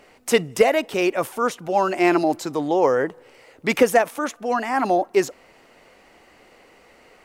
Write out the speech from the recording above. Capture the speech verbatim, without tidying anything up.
to dedicate a firstborn animal to the Lord, because that firstborn animal is